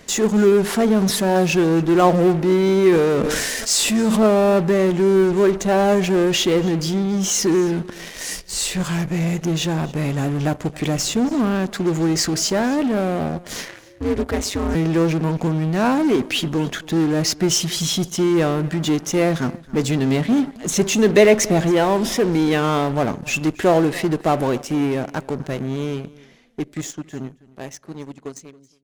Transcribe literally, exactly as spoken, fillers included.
sur le faïençage de l'enrobé, euh, sur euh, ben, le voltage chez N dix, euh, sur euh, ben, déjà ben, la, la population, hein, tout le volet social, euh, les locations et le logement communal, et puis bon, toute la spécificité euh, budgétaire ben, d'une mairie. C'est une belle expérience, mais euh, voilà, je déplore le fait de ne pas avoir été accompagné et plus soutenu, parce qu'au niveau du conseil municipal.